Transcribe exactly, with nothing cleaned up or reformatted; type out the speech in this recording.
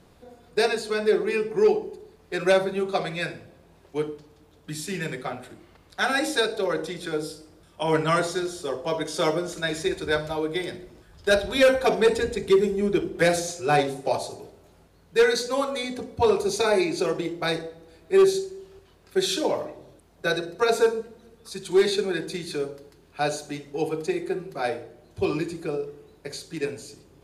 then it's when the real growth in revenue coming in would be seen in the country. And I said to our teachers, our nurses, our public servants, and I say to them now again, that we are committed to giving you the best life possible. There is no need to politicize or be by. It is for sure that the present situation with the teacher has been overtaken by political expediency.